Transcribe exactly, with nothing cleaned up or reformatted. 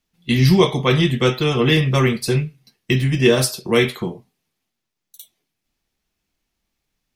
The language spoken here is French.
Il joue accompagné du batteur Lane Barrington et du vidéaste Right Call.